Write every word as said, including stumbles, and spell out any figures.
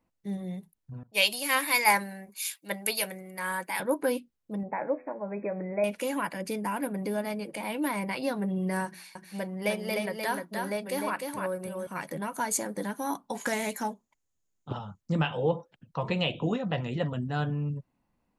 Ừm, vậy đi ha, hay là mình bây giờ mình, ờ, tạo group đi, mình tạo group xong rồi bây giờ mình lên kế hoạch ở trên đó rồi mình đưa ra những cái mà nãy giờ mình, ờ, mình lên mình lên lên lịch lên đó, lịch mình đó, lên kế mình lên hoạch kế hoạch rồi mình rồi hỏi tụi nó coi xem tụi nó có ô kê hay không. Ờ, nhưng mà ủa, còn cái ngày cuối á, bạn nghĩ là mình nên